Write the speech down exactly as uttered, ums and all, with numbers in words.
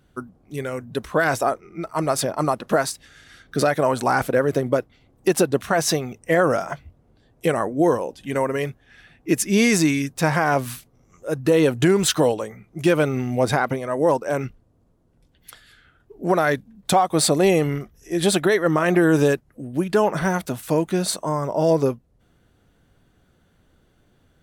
you know, depressed. I, I'm not saying I'm not depressed because I can always laugh at everything, but it's a depressing era in our world. You know what I mean? It's easy to have a day of doom scrolling given what's happening in our world. And when I talk with Salim, it's just a great reminder that we don't have to focus on all the